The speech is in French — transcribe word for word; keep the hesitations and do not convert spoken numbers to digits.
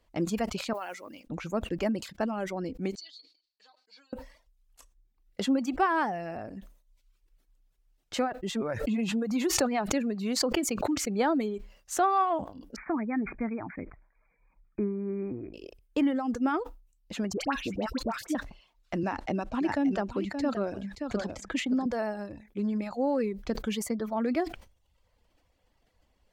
Elle me dit, va t'écrire dans la journée. Donc je vois que le gars m'écrit pas dans la journée. Mais tu sais, genre, je, je me dis pas... Euh... Tu vois, je, ouais. je, je me dis juste rien. Tu sais, je me dis juste, ok, c'est cool, c'est bien, mais sans, sans rien espérer, en fait. Et, et le lendemain, je me dis, ah, je vais partir. Elle m'a, elle m'a parlé bah, quand même d'un producteur. Même d'un producteur euh, faudrait euh, peut-être que je lui demande euh, le numéro et peut-être que j'essaie de voir le gars.